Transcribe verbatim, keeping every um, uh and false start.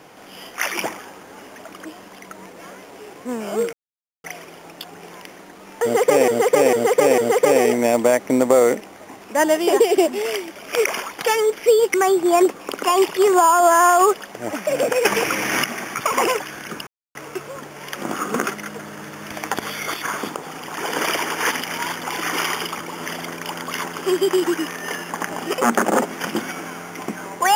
Okay, okay, okay, okay. Now back in the boat. Dale, Vía. Can you please my hand? Thank you, Lolo.